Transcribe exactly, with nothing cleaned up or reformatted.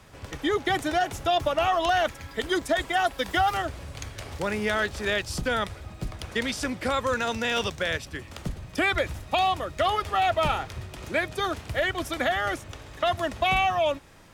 If you get to that stump on our left, can you take out the gunner? twenty yards to that stump. Give me some cover and I'll nail the bastard. Tibbet, Palmer, go with Rabbi. Lifter, Abelson, Harris, covering fire on